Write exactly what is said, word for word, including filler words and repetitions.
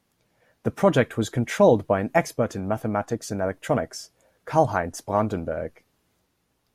The project was controlled by an expert in mathematics and electronics, Karlheinz Brandenburg.